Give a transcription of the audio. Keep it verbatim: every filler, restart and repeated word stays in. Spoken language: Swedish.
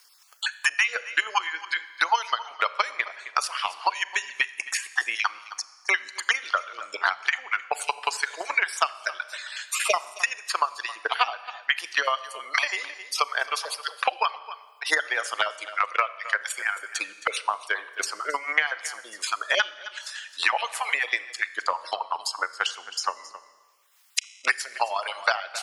Det, du har ju du, du har ju de här goda poängerna. Alltså han har ju blivit extremt utbildad under den här perioden och fått positioner i samhället samtidigt som han driver det här. Vilket gör för mig, som ändå ska stå på hela del sådana här typer av radikaliserade typer som alltid har gjort det som unga eller som blir som äldre. Jag får mer intrycket av honom som en person som liksom har en värld